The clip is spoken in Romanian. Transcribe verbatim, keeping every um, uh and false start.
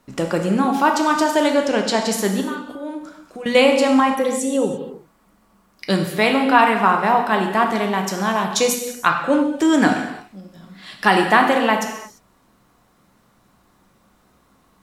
Uite că din nou facem această legătură. Ceea ce sădim acum, culegem mai târziu. În felul în care va avea o calitate relațională acest acum tânăr. Da. Calitate relațională